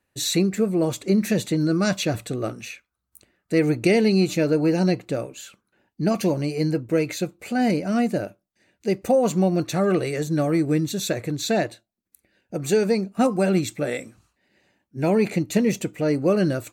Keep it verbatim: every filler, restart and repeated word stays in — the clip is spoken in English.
seemed to have lost interest in the match after lunch. They were regaling each other with anecdotes, not only in the breaks of play either. They pause momentarily as Norrie wins a second set, observing how well he's playing. Norrie continues to play well enough